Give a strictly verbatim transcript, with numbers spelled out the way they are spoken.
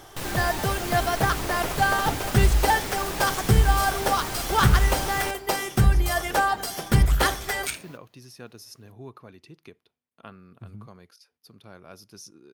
الدنيا فتحنا كتاب مش جد وتحضير أرواح وعرفنا إن الدنيا دي باب تتحكم. Ich finde auch dieses Jahr, dass es eine hohe Qualität gibt an, an mhm. Comics zum Teil. Also das